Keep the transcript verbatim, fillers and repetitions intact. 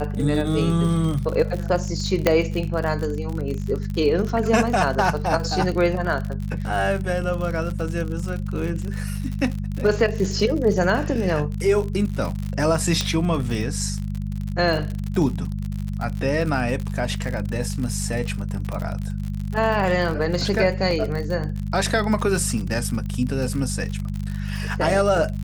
a primeira hum. vez. Eu acho que eu assisti dez temporadas em um mês. Eu fiquei, eu não fazia mais nada, só ficava assistindo Grey's Anatomy. Ai, minha namorada fazia a mesma coisa. Você assistiu Grey's Anatomy, não? Eu, então, ela assistiu uma vez ah. tudo. Até na época, acho que era a décima sétima temporada. Caramba, eu não acho cheguei que, até aí, mas... Ah. Acho que era alguma coisa assim, décima quinta, décima sétima. Aí ela,